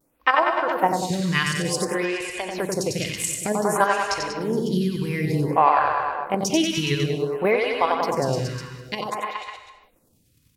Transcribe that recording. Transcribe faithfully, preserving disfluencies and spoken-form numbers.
Our professional master's degrees and certificates are designed to meet you where you are and take you where you want to go.